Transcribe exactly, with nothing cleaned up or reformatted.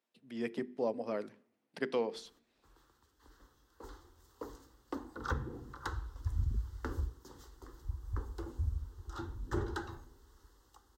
vida que podamos darle entre todos.